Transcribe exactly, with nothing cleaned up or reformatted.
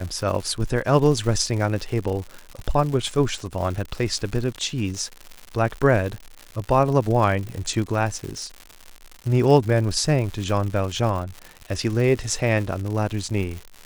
themselves with their elbows resting on a table upon which Fauchelevent had placed a bit of cheese, black bread, a bottle of wine, and two glasses. And the old man was saying to Jean Valjean, as he laid his hand on the latter's knee,